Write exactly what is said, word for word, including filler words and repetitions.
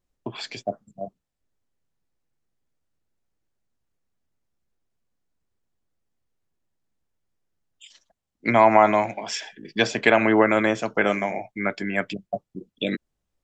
Uf, es que está pesado. No, mano, o sea, yo sé que era muy bueno en eso, pero no, no tenía tiempo.